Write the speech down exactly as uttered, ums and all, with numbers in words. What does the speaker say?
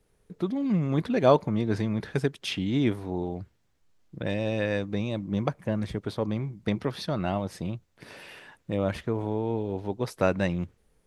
Tudo muito legal comigo, assim, muito receptivo. É bem, é bem bacana, achei o pessoal bem, bem profissional, assim. Eu acho que eu vou, vou gostar daí.